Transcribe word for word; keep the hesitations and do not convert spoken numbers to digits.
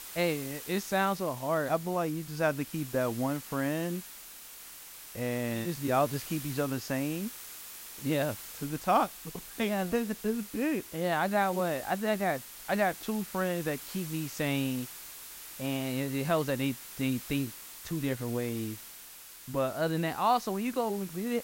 Hey, it sounds so hard. I feel like you just have to keep that one friend, and just, y'all just keep each other sane. Yeah, to the top. Yeah, this is good. Yeah, I got what? I think I got I got two friends that keep me sane, and it helps that they they think two different ways. But other than that, also when you go, when